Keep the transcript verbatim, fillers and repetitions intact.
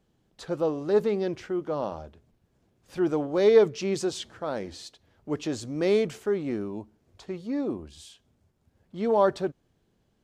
to the living and true God through the way of Jesus Christ, which is made for you to use. You are to